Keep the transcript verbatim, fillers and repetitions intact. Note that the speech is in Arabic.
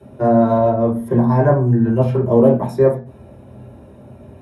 آه، في العالم لنشر الأوراق البحثية